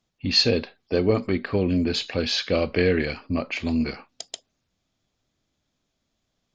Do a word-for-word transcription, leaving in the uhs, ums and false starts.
He said, They won't be calling this place Scarberia much longer.